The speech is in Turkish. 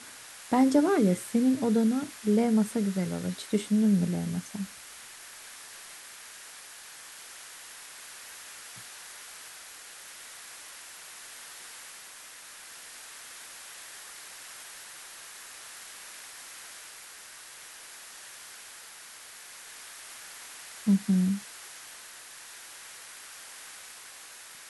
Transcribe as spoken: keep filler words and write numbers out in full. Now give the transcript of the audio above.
Bence var ya senin odana L masa güzel olur. Hiç düşündün mü L masa? Hı hı.